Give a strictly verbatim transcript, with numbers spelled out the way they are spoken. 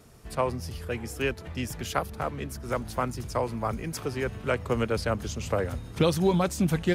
tausend sich registriert, die es geschafft haben. Insgesamt zwanzigtausend waren interessiert. Vielleicht können wir das ja ein bisschen steigern. Klaus Ruhe, Matzen, Verkehr.